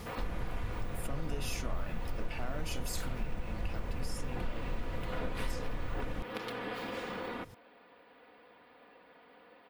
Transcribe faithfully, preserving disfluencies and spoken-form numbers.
From this shrine, the parish of Skryne in County Sligo runs.